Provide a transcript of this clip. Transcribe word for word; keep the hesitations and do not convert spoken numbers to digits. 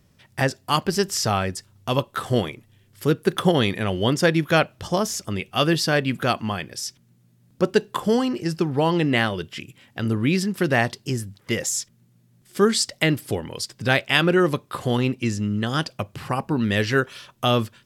as opposite sides of a coin. Flip the coin, and on one side you've got plus, on the other side you've got minus. But the coin is the wrong analogy, and the reason for that is this. First and foremost, the diameter of a coin is not a proper measure of